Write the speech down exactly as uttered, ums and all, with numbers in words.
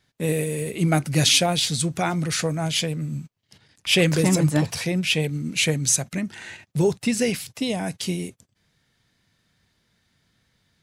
עם הדגשה שזו פעם ראשונה שהם, שהם בעצם פותחים, שהם, שהם מספרים. ואותי זה הפתיע, כי